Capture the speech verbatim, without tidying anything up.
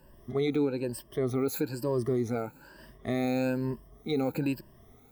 when you do it against players who are as fit as those guys are, um, you know, it can lead